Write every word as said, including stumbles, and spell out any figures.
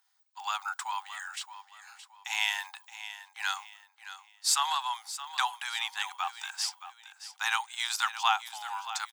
eleven or twelve years, and, and you know, you know, some of them don't do anything about this. They don't use their platform to